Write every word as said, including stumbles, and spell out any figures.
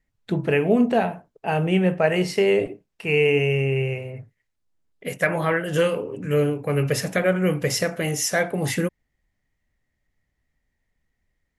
Tu pregunta a mí me parece que estamos hablando, yo lo- cuando empezaste a hablar lo empecé a pensar como si uno